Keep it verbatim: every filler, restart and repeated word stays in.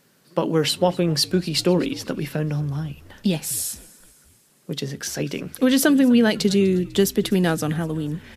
But we're swapping spooky stories that we found online. Yes. Which is exciting. Which is something we like to do just between us on Halloween.